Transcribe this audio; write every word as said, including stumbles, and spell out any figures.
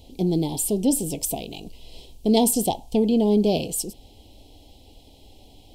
in the nest. So this is exciting. The nest is at thirty-nine days.